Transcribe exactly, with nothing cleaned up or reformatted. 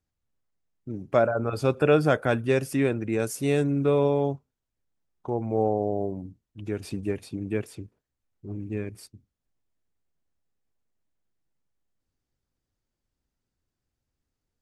Mm, Para nosotros acá el jersey vendría siendo como jersey, jersey, un jersey, un jersey.